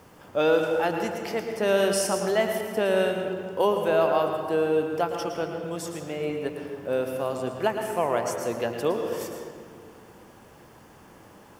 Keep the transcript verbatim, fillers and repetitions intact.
Uh, I did keep uh, some left uh, over of the dark chocolate mousse we made uh, for the Black Forest gâteau.